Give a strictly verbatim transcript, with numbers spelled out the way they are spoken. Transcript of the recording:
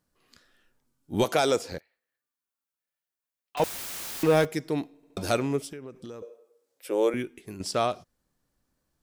वकालत है। अब रहा कि तुम धर्म से मतलब चोरी, हिंसा